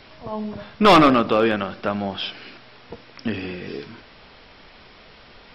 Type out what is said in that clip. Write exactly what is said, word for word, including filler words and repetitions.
No, no, no, todavía no. Estamos... Eh,